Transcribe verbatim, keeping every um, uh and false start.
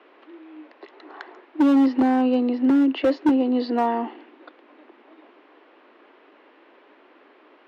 Я не знаю, я не знаю, честно, я не знаю.